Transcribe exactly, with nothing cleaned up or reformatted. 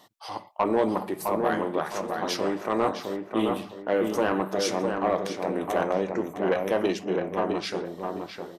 a normatív szabályozáshoz hasonlítanak, így folyamatosan alakítani kell rajtuk, mivel kevésbé rugalmasak.